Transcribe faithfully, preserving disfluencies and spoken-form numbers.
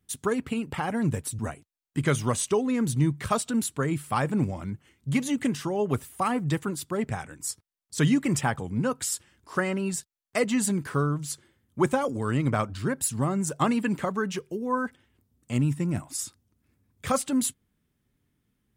Spray paint pattern that's right. Because Rust-Oleum's new Custom Spray five in one gives you control with five different spray patterns. So you can tackle nooks, crannies, edges, and curves without worrying about drips, runs, uneven coverage, or anything else. Custom